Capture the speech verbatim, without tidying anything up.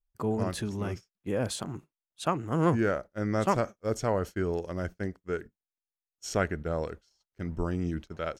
go into like yeah, something, something. I don't know. Yeah, and that's something. how that's how I feel, and I think that psychedelics can bring you to that